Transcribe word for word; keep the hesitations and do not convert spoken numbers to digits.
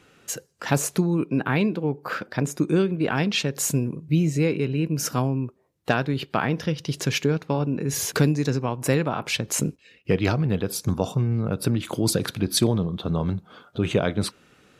Hast du einen Eindruck, kannst du irgendwie einschätzen, wie sehr ihr Lebensraum dadurch beeinträchtigt, zerstört worden ist? Können Sie das überhaupt selber abschätzen? Ja, die haben in den letzten Wochen ziemlich große Expeditionen unternommen durch ihr eigenes